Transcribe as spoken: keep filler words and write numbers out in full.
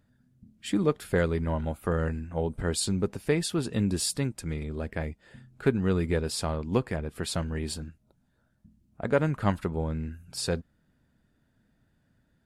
She looked fairly normal for an old person, but the face was indistinct to me, like I couldn't really get a solid look at it for some reason. I got uncomfortable and said,